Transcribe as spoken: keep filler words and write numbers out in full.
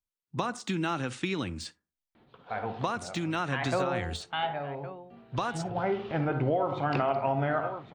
Bots do not have feelings. I hope Bots so. do not have I desires. Hope. I hope. Bots. Snow White and the dwarves are not on there.